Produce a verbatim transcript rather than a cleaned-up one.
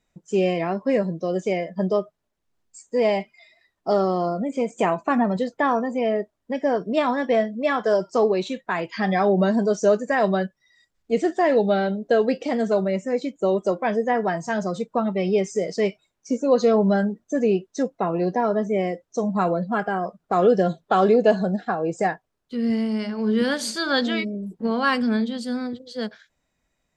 街，然后会有很多这些很多这些呃那些小贩他们就是到那些那个庙那边庙的周围去摆摊，然后我们很多时候就在我们也是在我们的 weekend 的时候，我们也是会去走走，不然是在晚上的时候去逛那边夜市。所以其实我觉得我们这里就保留到那些中华文化到保留的保留的很好一下。对，我觉得是的，就是嗯国外可能就真的就是